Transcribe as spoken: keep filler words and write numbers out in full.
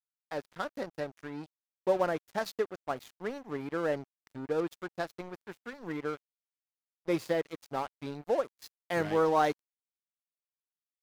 as content entry, but when I test it with my screen reader, and kudos for testing with your screen reader, they said it's not being voiced. And right. we're like,